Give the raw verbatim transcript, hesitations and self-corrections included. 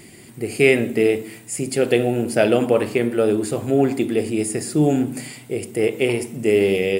de gente. Si yo tengo un salón, por ejemplo, de usos múltiples y ese Zoom este, es de